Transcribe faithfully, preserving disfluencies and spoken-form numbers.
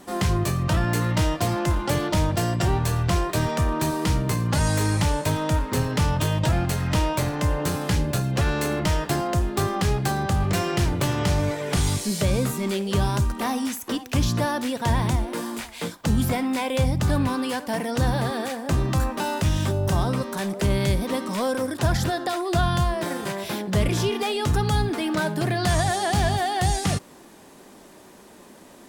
Безнең якта искиткеч табигать, үзәннәре томан ятарлык. Калкан кебек горур ташлы таулар, бер җирдә юк мондый матурлык.